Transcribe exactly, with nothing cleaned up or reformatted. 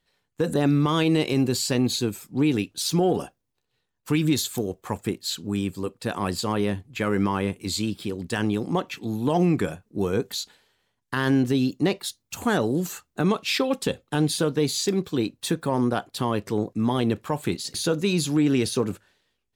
that they're minor in the sense of really smaller. Previous four prophets we've looked at, Isaiah, Jeremiah, Ezekiel, Daniel, much longer works, and the next twelve are much shorter. And so they simply took on that title, minor prophets. So these really are sort of